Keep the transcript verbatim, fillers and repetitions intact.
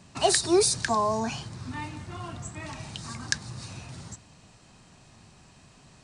It's useful.